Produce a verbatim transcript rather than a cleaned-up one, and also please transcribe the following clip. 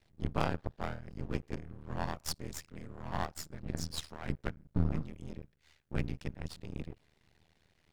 You buy papaya, you wait till it rots, basically rots, then yeah. it's ripened, mm-hmm. and you eat it. When you can actually eat it.